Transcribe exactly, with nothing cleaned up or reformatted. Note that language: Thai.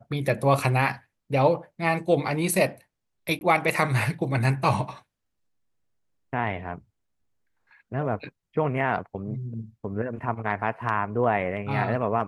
มีแต่ตัวคณะเดี๋ยวงานกลุ่มอันนี้เสร็จอีกวันไปทำงานกลุ่มอันนั้นต่อใช่ครับแล้วแบบช่วงเนี้ยผมอืมผมเริ่มทำงานพาร์ทไทม์ด้วยอะไรเงี้ยแล้วแบอ่าบว่า